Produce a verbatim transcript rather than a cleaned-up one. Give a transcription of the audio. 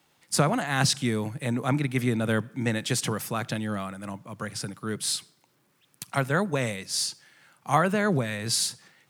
So I want to ask you, and I'm going to give you another minute just to reflect on your own, and then I'll, I'll break us into groups. Are there ways, are there ways